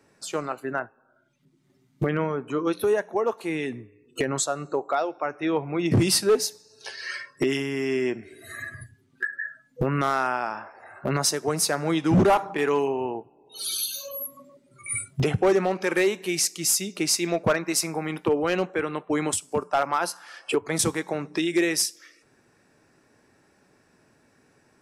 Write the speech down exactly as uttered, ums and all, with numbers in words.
al final. Bueno, yo estoy de acuerdo que, que nos han tocado partidos muy difíciles, eh, una, una secuencia muy dura, pero después de Monterrey, que, que sí, que hicimos cuarenta y cinco minutos buenos, pero no pudimos soportar más. Yo pienso que con Tigres